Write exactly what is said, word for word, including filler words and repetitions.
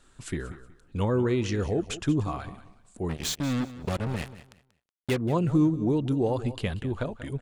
fear, nor raise your hopes too high, for you see but a man, yet one who will do all he can to help you.